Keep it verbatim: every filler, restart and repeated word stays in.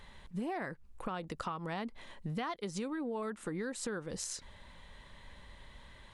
"There!" cried the comrade. "That is your reward for your service."